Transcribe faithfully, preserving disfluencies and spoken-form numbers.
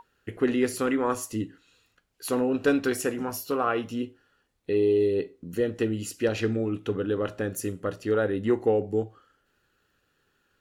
e quelli che sono rimasti, sono contento che sia rimasto Lighty, e ovviamente mi dispiace molto per le partenze in particolare di Okobo,